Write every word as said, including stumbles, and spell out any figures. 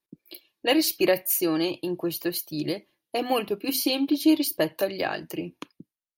La respirazione, in questo stile, è molto più semplice rispetto agli altri.